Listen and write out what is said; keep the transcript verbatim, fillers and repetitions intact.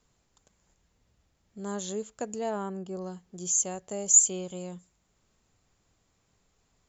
наживка для ангела десятая серия